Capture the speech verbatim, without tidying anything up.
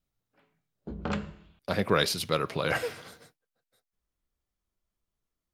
I think Rice is a better player.